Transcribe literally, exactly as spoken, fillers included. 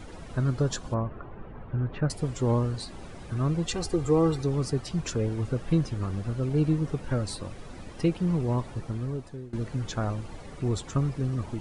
and a Dutch clock, and a chest of drawers, and on the chest of drawers there was a tea tray with a painting on it of a lady with a parasol, taking a walk with a military-looking child who was trundling a hoop.